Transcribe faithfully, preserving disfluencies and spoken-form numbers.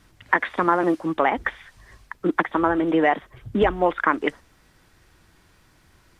extremadament complex, extremadament divers, i amb molts canvis.